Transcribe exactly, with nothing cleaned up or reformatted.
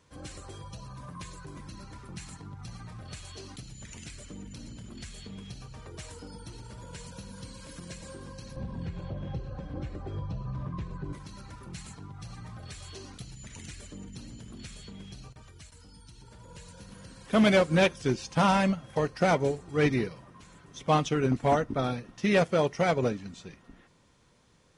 Coming up next is Time for Travel Radio, sponsored in part by T F L Travel Agency.